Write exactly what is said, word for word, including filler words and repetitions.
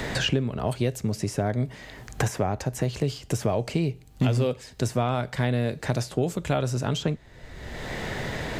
schlimm. Und auch jetzt muss ich sagen, das war tatsächlich, das war okay. Mhm. Also das war keine Katastrophe, klar, das ist anstrengend.